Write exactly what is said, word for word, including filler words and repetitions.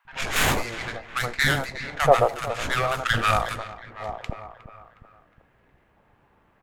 poiché è attività da situazione privata.